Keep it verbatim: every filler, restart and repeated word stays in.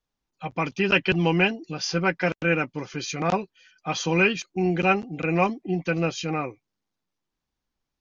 A partir d'aquest moment, la seva carrera professional assoleix un gran renom internacional.